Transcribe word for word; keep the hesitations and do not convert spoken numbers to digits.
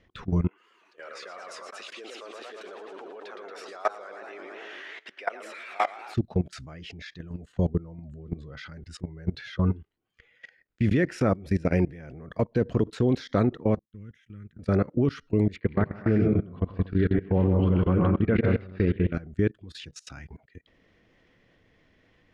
tun. Ja, das Jahr zwanzig vierundzwanzig wird in der Beurteilung das Jahr sein, in dem die ganz harten Zukunftsweichenstellungen vorgenommen wurden, so erscheint es im Moment schon. Wie wirksam sie sein werden und ob der Produktionsstandort Deutschland in seiner ursprünglich gewachsenen und konstituierten Form noch relevant und widerstandsfähig bleiben wird, muss sich jetzt zeigen. Okay.